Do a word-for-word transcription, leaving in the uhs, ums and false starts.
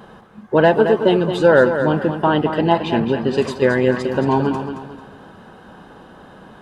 Whatever the thing observed, one could find a connection with his experience at the moment.